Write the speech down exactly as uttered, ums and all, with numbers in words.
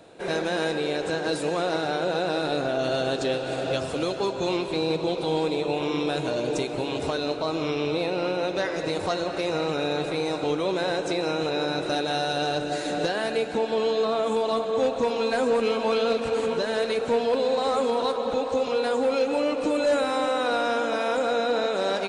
ثمانية أزواج يخلقكم في بطون أمهاتكم خلقا من بعد خلق في ظلمات ثلاث ذلكم الله ربكم له الملك ذلكم الله ربكم له الملك لا